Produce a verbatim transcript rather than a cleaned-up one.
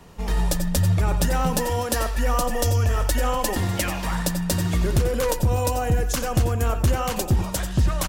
Napiamo, napiamo, napiamo. Nivelo power ya chilamo napiamo.